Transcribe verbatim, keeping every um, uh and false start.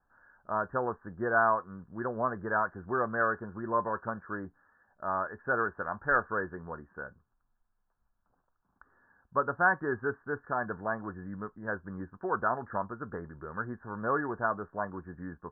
uh, tell us to get out, and we don't want to get out because we're Americans, we love our country, uh, et cetera, et cetera. I'm paraphrasing what he said. But the fact is, this this kind of language has been used before. Donald Trump is a baby boomer. He's familiar with how this language is used before.